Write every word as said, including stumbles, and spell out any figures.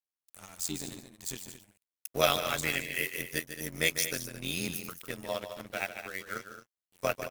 uh, season and decision making. Well, I mean, it, it, it, it makes the need for Kinlaw to come back greater, but the